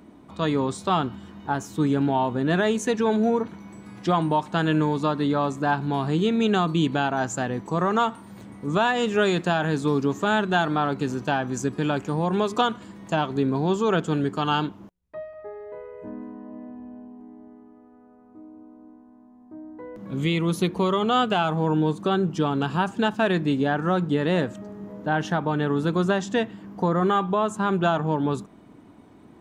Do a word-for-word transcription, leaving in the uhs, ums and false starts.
تای استان از سوی معاون رئیس جمهور جان باختن نوزاد یازده ماهه مینابی بر اثر کرونا و اجرای طرح زوج و فرد در مراکز تعویض پلاک هرمزگان تقدیم حضورتون میکنم. ویروس کرونا در هرمزگان جان هفت نفر دیگر را گرفت. در شبانه روز گذشته کرونا باز هم در هرمزگان